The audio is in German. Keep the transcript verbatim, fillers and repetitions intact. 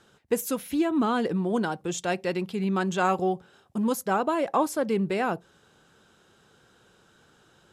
Bis zu viermal im Monat besteigt er den Kilimandscharo und muss dabei außer den Berg